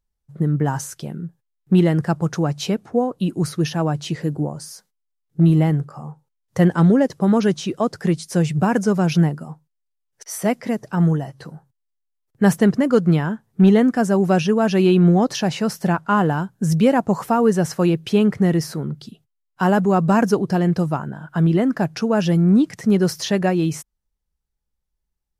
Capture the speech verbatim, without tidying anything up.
blaskiem. Milenka poczuła ciepło i usłyszała cichy głos. Milenko, ten amulet pomoże ci odkryć coś bardzo ważnego. Sekret amuletu. Następnego dnia Milenka zauważyła, że jej młodsza siostra Ala zbiera pochwały za swoje piękne rysunki. Ala była bardzo utalentowana, a Milenka czuła, że nikt nie dostrzega jej